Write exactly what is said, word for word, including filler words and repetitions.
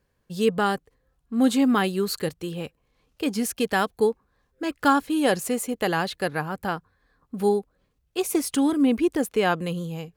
یہ بات مجھے مایوس کرتی ہے کہ جس کتاب کو میں کافی عرصے سے تلاش کر رہا تھا وہ اس اسٹور میں بھی دستیاب نہیں ہے۔